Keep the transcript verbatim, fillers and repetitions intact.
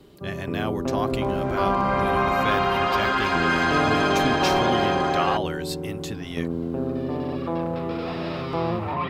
And now we're talking about, you know, the Fed injecting two trillion dollars into the